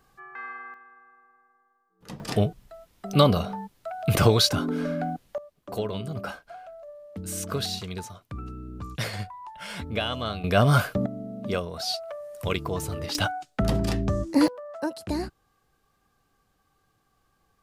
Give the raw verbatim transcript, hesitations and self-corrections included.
お、なんだ、どうした、転んだのか。少し見るぞ。我慢我慢。よーし、お利口さんでした。あ、起きた？